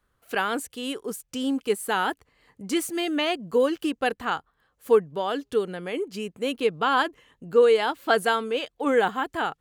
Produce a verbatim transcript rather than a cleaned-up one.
France کی اس team کے ساتھ جس میں میں گول کیپر تھا فٹ بال ٹورنامنٹ جیتنے کے بعد گویا فضا میں اڑ رہا تھا۔